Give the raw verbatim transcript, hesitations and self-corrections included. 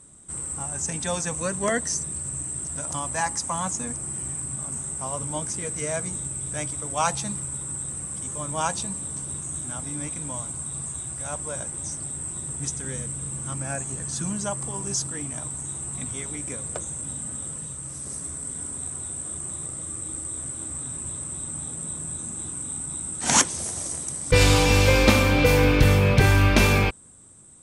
Uh, Saint Joseph Woodworks, the uh, back sponsor. Um, all the monks here at the Abbey, thank you for watching. Keep on watching, and I'll be making more. God bless. Mister Ed, I'm out of here. As soon as I pull this screen out, and here we go.